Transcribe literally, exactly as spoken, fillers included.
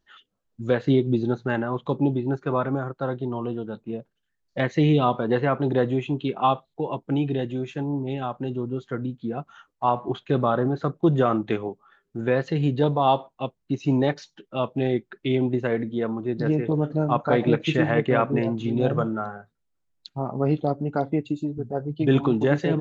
वैसे ही एक बिजनेसमैन है, उसको अपने बिजनेस के बारे में हर तरह की नॉलेज हो जाती है। ऐसे ही आप है, जैसे आपने ग्रेजुएशन की, आपको अपनी ग्रेजुएशन में आपने जो जो स्टडी किया, आप उसके बारे में सब कुछ जानते हो। वैसे ही जब आप अब किसी नेक्स्ट आपने एक एम डिसाइड किया, मुझे ये जैसे तो मतलब आपका एक काफी अच्छी लक्ष्य चीज है कि बता दी आपने आपने इंजीनियर यार। बनना है। हाँ, वही तो आपने काफी अच्छी चीज बता दी कि गांव बिल्कुल, को भी जैसे अब